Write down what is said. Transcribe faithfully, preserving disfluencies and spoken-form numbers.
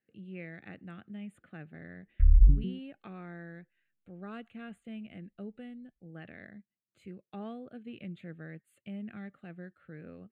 year at Not Nice Clever, we are broadcasting an open letter to all of the introverts in our Clever crew,